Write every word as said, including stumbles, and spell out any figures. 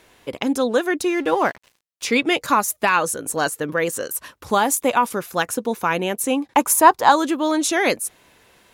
and delivered to your door. Treatment costs thousands less than braces. Plus, they offer flexible financing, accept eligible insurance,